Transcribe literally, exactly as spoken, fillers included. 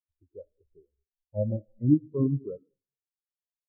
to get before. Almost any firm grip